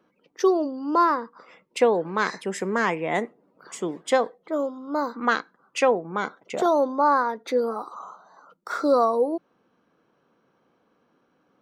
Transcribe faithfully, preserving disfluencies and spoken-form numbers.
咒骂，咒骂就是骂人，诅咒，咒骂，骂，咒骂者，咒骂者，可恶。